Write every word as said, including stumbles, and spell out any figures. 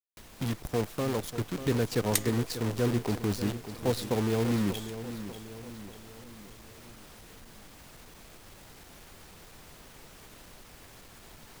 Il prend fin lorsque toutes les matières organiques sont bien décomposées, transformées en humus.